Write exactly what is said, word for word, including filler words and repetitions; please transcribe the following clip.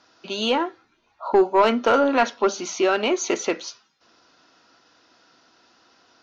día jugó en todas las posiciones excepto